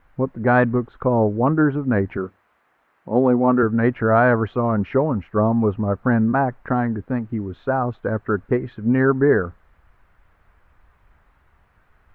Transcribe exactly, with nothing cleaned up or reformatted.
what the guidebooks call wonders of nature. Only wonder of nature I ever saw in Schoenstrom was my friend Mac trying to think he was soused after a case of near beer.